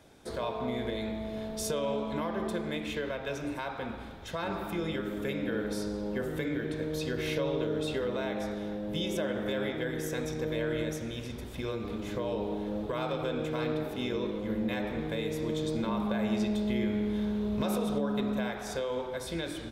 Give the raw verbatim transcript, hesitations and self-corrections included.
Stop moving. So in order to make sure that doesn't happen, try and feel your fingers, your fingertips, your shoulders, your legs. These are very, very sensitive areas and easy to feel and control, rather than trying to feel your neck and face, which is not that easy to do. Muscles work intact, so as soon as